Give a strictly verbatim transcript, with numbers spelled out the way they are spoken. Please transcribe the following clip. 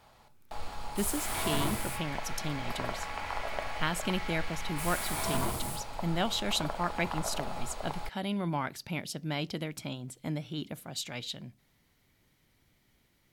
This is key for parents of teenagers. Ask any therapist who works with teenagers, and they'll share some heartbreaking stories of the cutting remarks parents have made to their teens in the heat of frustration.